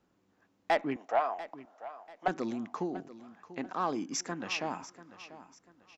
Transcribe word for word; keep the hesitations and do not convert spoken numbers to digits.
Edwin Brown, Madeline Koh, and Ali Iskandar Shah.